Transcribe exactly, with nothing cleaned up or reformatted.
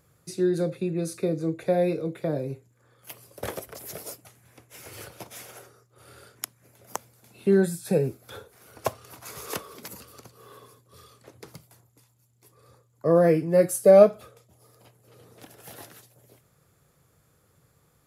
Series on P B S Kids. Okay, okay. Here's the tape. All right, next up.